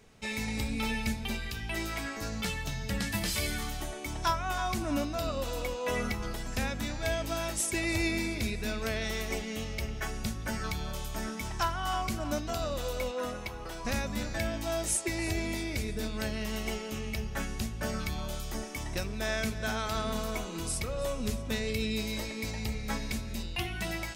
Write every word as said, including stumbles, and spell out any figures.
Oh, no, no, no. Have you ever seen the rain? Oh, no, no, no. Have you ever seen the rain? Come down, slowly fade.